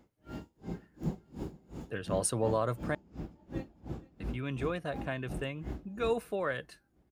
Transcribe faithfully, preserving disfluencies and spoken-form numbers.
There's also a lot of prank. If you enjoy that kind of thing, go for it!